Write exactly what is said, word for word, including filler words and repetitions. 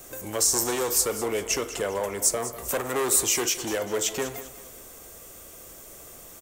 Воссоздается более четкий овал лица, формируются щечки и яблочки.